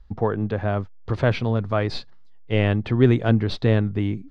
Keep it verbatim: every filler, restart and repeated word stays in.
important to have professional advice and to really understand the